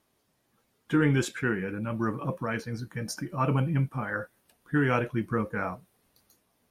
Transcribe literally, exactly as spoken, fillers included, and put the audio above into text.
During this period, a number of uprisings against the Ottoman Empire periodically broke out.